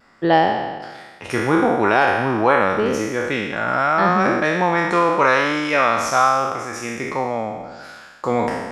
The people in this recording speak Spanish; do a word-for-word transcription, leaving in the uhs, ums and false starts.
La... Es que es muy popular, es muy bueno, de ¿sí? principio a fin. Ah, hay un momento por ahí avanzado que se siente como, como